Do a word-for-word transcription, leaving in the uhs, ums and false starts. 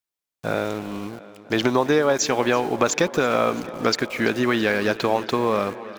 Euh, mais je me demandais ouais, si on revient au basket, euh, parce que tu as dit oui, il y, y a Toronto euh,